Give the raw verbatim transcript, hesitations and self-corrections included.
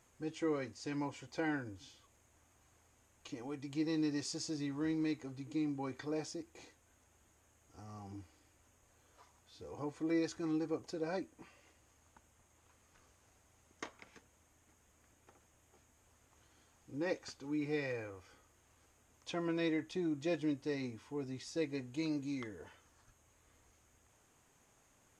Metroid Samus Returns. Can't wait to get into this. This is a remake of the Game Boy Classic. Um, so hopefully it's going to live up to the hype. Next we have Terminator two Judgment Day for the Sega Game Gear.